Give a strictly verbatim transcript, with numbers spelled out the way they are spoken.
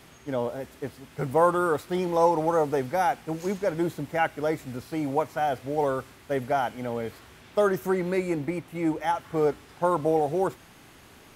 you know, it's, it's a converter or steam load or whatever they've got, then we've got to do some calculations to see what size boiler they've got. You know, it's thirty-three million B T U output per boiler horsepower.